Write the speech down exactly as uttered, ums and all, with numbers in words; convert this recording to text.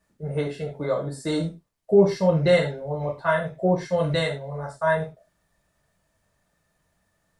in Haitian Creole. You say cochon den one more time, cochon den, you understand?